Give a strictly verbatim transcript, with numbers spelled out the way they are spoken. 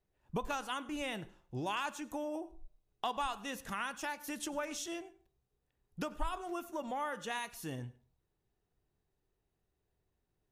because I'm being logical about this contract situation. The problem with Lamar Jackson